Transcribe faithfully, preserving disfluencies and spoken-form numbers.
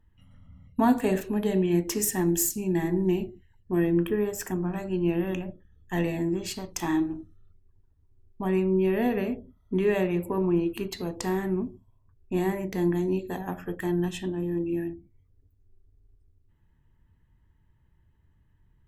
Mwaka elfu moja mia tisa hamsini na nne Mwalimu Julius Kambarage Nyerere alianzisha TANU. Mwalimu Nyerere ndiyo aliyekuwa mwenyekiti wa TANU, yaani Tanganyika African National Union.